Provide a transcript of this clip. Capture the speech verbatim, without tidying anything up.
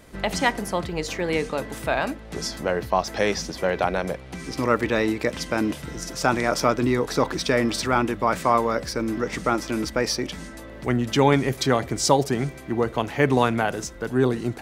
F T I Consulting is truly a global firm. It's very fast-paced, it's very dynamic. It's not every day you get to spend standing outside the New York Stock Exchange surrounded by fireworks and Richard Branson in a spacesuit. When you join F T I Consulting, you work on headline matters that really impact